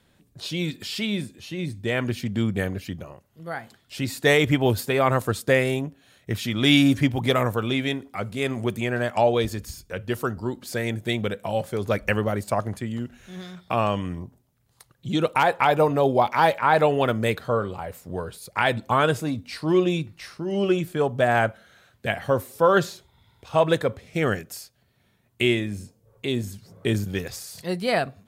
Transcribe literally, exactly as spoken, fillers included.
She, she's she's damned if she do, damned if she don't. Right. She stay. People stay on her for staying. If she leave, people get on her for leaving. Again, with the internet, always it's a different group saying the thing, but it all feels like everybody's talking to you. Mm-hmm. Um, you know, I, I don't know why. I, I don't want to make her life worse. I honestly, truly, truly feel bad that her first public appearance is is is this. Uh, yeah.